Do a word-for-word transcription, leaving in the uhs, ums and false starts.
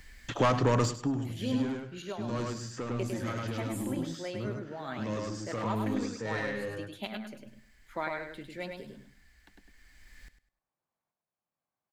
quatro horas por dia, e nós estamos irradiando luz, né? Nós estamos é, prior to drinking.